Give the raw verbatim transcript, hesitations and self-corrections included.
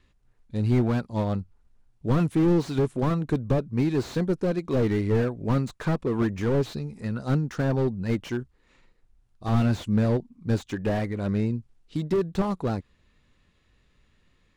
And he went on, "One feels that if one could but meet a sympathetic lady here, one's cup of rejoicing in untrammeled nature. Honest Milt, Mister Daggett, I mean, he did talk like